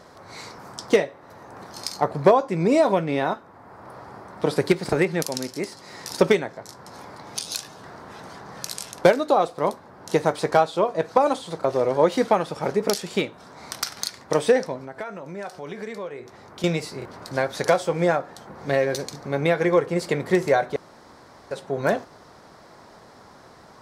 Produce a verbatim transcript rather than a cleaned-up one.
Και ακουμπάω τη μία γωνία προς τα εκεί που θα δείχνει ο κομίτης στο πίνακα. Παίρνω το άσπρο και θα ψεκάσω επάνω στο στοκαδόρο, όχι επάνω στο χαρτί, προσοχή. Προσέχω να κάνω μια πολύ γρήγορη κίνηση, να ψεκάσω μια, με, με μια γρήγορη κίνηση και μικρής διάρκεια, ας πούμε.